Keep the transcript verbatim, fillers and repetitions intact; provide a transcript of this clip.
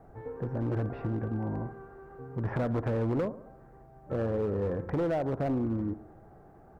ከዛም ረብሽም ደግሞ ወደ ስራ ቦታ ይብሎ ከሌላ ቦታም